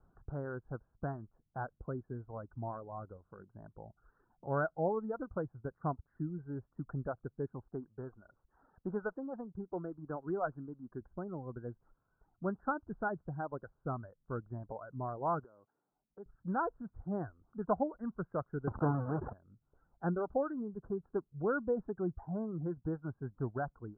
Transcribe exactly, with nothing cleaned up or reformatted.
taxpayers have spent at places like Mar-a-Lago, for example, or at all of the other places that Trump chooses to conduct official state business. Because the thing I think people maybe don't realize, and maybe you could explain a little bit, is when Trump decides to have like a summit, for example, at Mar-a-Lago, it's not just him. There's a whole infrastructure that's going with him. And the reporting indicates that we're basically paying his businesses directly